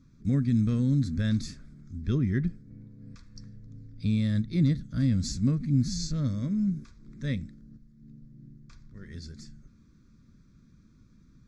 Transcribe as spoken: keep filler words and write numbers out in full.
Morgan Bones Bent Billiard. And in it, I am smoking some thing. Where is it?